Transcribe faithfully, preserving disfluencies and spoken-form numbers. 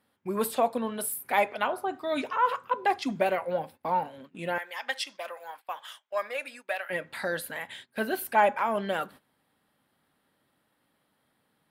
We was talking on the Skype, and I was like, girl, I, I bet you better on phone. You know what I mean? I bet you better on phone. Or maybe you better in person. Because this Skype, I don't know.